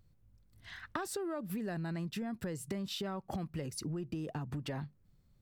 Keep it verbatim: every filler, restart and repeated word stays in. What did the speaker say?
Aso Rock Villa na Nigerian presidential complex wey dey Abuja.